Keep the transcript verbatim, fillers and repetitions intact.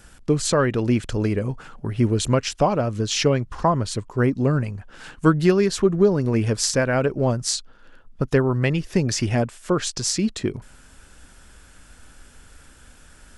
Though sorry to leave Toledo, where he was much thought of as showing promise of great learning, Virgilius would willingly have set out at once. But there were many things he had first to see to.